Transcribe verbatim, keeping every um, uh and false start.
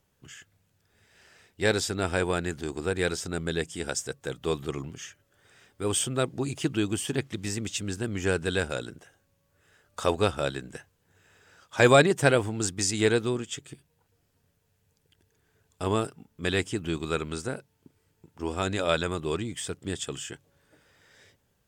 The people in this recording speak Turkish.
Yarısına hayvani duygular, yarısına meleki hasletler doldurulmuş. Ve bunlar, bu iki duygu sürekli bizim içimizde mücadele halinde. Kavga halinde. Hayvani tarafımız bizi yere doğru çekiyor. Ama meleki duygularımız da ruhani aleme doğru yükseltmeye çalışıyor.